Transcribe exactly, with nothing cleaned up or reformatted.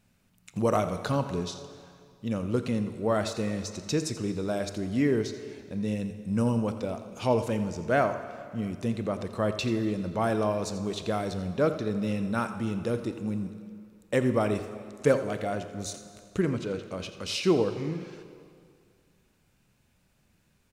what I've accomplished, you know, looking where I stand statistically the last three years, and then knowing what the Hall of Fame is about, you know, you think about the criteria and the bylaws in which guys are inducted, and then not be inducted when everybody felt like I was pretty much assured. Mm-hmm.